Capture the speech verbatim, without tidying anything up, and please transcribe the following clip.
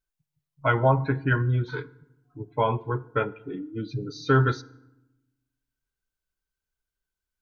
I Want to Hear Music from Farnsworth Bentley using the service